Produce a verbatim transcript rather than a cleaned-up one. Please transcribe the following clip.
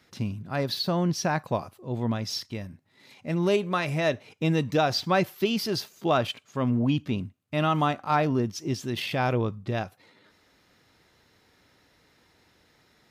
I have sewn sackcloth over my skin and laid my head in the dust. My face is flushed from weeping, and on my eyelids is the shadow of death.